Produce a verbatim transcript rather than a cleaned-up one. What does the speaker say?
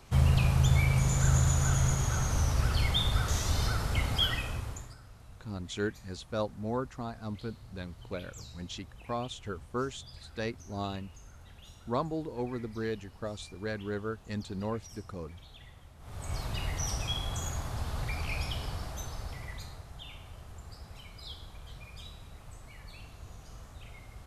Concert has felt more triumphant than Claire when she crossed her first state line, rumbled over the bridge across the Red River into North Dakota.